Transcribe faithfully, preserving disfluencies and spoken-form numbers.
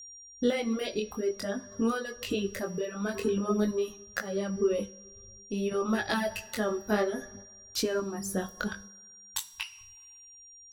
Lain me ikweta ngolo ki i kabedo ma kilwongo ni Kayabwe i yo ma a ki Kampala cito Masaka.